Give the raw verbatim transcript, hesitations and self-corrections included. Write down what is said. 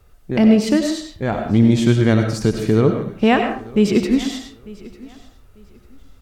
Ja. En die zus? Ja, mijn zus werkt een stukje verderop. Ja, die is uit huis.